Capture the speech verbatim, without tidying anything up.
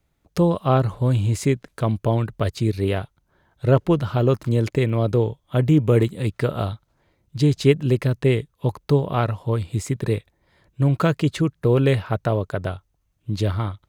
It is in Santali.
ᱛᱚ ᱟᱨ ᱦᱚᱭᱦᱤᱸᱥᱤᱫᱽ ᱠᱚᱢᱯᱟᱣᱩᱱᱰ ᱯᱟᱹᱪᱤᱨ ᱨᱮᱭᱟᱜ ᱨᱟᱹᱯᱩᱫ ᱦᱟᱞᱚᱛ ᱧᱮᱞᱛᱮ ᱱᱚᱶᱟ ᱫᱚ ᱟᱹᱰᱤ ᱵᱟᱹᱲᱤᱡ ᱟᱹᱭᱠᱟᱹᱜᱼᱟ ᱡᱮ ᱪᱮᱫ ᱞᱮᱠᱟᱛᱮ ᱚᱠᱛᱚ ᱟᱨ ᱦᱚᱭᱦᱤᱸᱥᱤᱫᱽ ᱨᱮ ᱱᱚᱝᱠᱟ ᱠᱤᱪᱷᱩ ᱴᱚᱞ ᱮ ᱦᱟᱛᱟᱣ ᱟᱠᱟᱫᱟ ᱡᱟᱦᱟᱸ